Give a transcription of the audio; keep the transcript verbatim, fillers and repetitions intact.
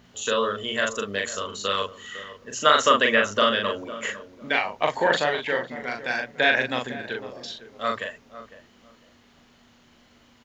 chiller, and he has to mix them. So it's not something that's done in a week. No, of course I was joking about that. That had nothing to do with us. Okay. Okay.